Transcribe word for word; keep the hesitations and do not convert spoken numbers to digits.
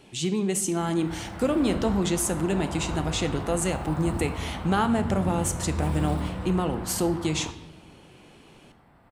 živým vysíláním. Kromě toho, že se budeme těšit na vaše dotazy a podněty, máme pro vás připravenou i malou soutěž.